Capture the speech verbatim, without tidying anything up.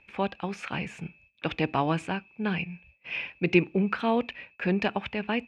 sofort ausreißen. Doch der Bauer sagt nein. Mit dem Unkraut könnte auch der Weizen